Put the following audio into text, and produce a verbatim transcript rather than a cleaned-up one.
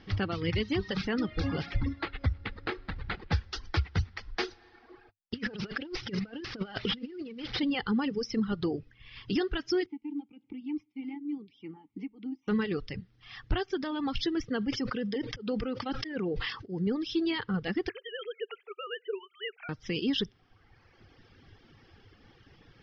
Ставала відділ Тетяна Пуклик. Ігор Закрыўскі з Барысава жыве ў Нямецчыне амаль восемь гадоў. Ён працуе цяпер на прадпрыемстве ля Мюнхена, дзе будуюць самалёты. Праца дала магчымасць набыць у крэдыт добрую кватэру ў Мюнхене, а да гэтага давялося паспрабаваць розныя працы і жыць.